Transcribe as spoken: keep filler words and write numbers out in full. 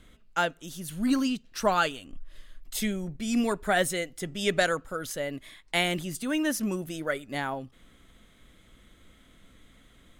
uh, he's really trying to be more present, to be a better person, and he's doing this movie right now